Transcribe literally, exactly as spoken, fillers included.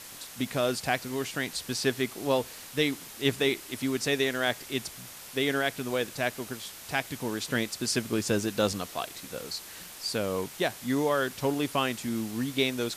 because tactical restraint specific. Well, they if they if you would say they interact, it's they interact in the way that tactical tactical restraint specifically says it doesn't apply to those. So yeah, you are totally fine to regain those